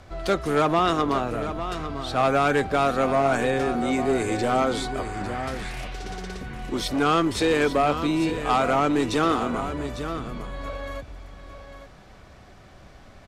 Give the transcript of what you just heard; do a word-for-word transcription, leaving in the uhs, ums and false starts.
तक रवा हमारा सादार का रवा है नीरे हिजाज उस नाम से है बाकी आराम जान हमारा।